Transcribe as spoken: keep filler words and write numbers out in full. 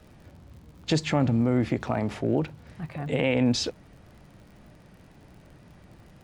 Just trying to move your claim forward. Okay. And